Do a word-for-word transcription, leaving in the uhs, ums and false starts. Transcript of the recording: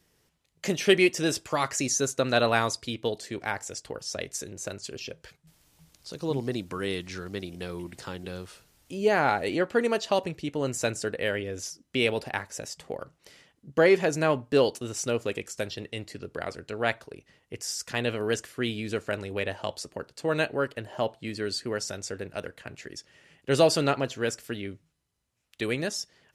contribute to this proxy system that allows people to access Tor sites and censorship. It's like a little mini bridge or a mini node, kind of. Yeah, you're pretty much helping people in censored areas be able to access Tor. Brave has now built the Snowflake extension into the browser directly. It's kind of a risk-free, user-friendly way to help support the Tor network and help users who are censored in other countries. There's also not much risk for you doing this.